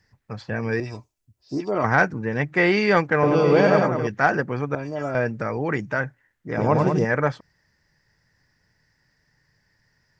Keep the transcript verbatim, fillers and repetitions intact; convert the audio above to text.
O sea, me dijo, sí, pero ajá, tú tienes que ir aunque no te duela, porque tal, después eso te daña la dentadura y tal. Y amor, sí, tienes razón.